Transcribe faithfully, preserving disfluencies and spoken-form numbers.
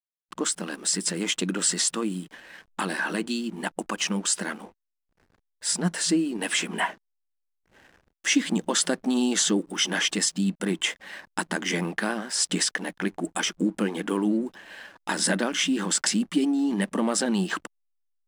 kostelem sice ještě kdosi stojí, ale hledí na opačnou stranu. Snad si ji nevšimne. Všichni ostatní jsou už naštěstí pryč a tak ženka stiskne kliku až úplně dolů a za dalšího skřípění nepromazaných